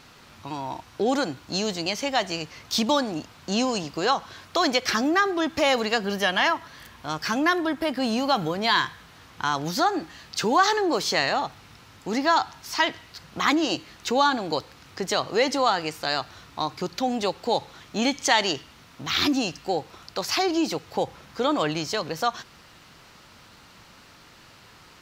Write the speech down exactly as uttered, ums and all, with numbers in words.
어, 옳은 이유 중에 세 가지 기본 이유이고요. 또 이제 강남불패 우리가 그러잖아요. 어, 강남불패 그 이유가 뭐냐? 아, 우선 좋아하는 곳이에요. 우리가 살 많이 좋아하는 곳, 그죠? 왜 좋아하겠어요? 어, 교통 좋고 일자리 많이 있고 또 살기 좋고 그런 원리죠. 그래서